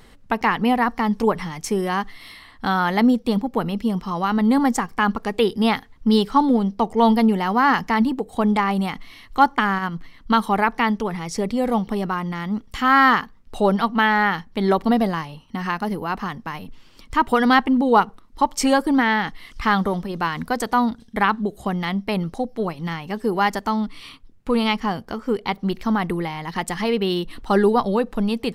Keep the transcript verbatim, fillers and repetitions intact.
ประกาศไม่รับการตรวจหาเชื้อและมีเตียงผู้ป่วยไม่เพียงพอว่ามันเนื่องมาจากตามปกติเนี่ยมีข้อมูลตกลงกันอยู่แล้วว่าการที่บุคคลใดเนี่ยก็ตามมาขอรับการตรวจหาเชื้อที่โรงพยาบาลนั้นถ้าผลออกมาเป็นลบก็ไม่เป็นไรนะคะก็ถือว่าผ่านไปถ้าผลออกมาเป็นบวกพบเชื้อขึ้นมาทางโรงพยาบาลก็จะต้องรับบุคคลนั้นเป็นผู้ป่วยในก็คือว่าจะต้องพูดง่ายๆค่ะก็คือแอดมิดเข้ามาดูแลแล้วค่ะจะให้ไปพอรู้ว่าโอ้ยคนนี้ติด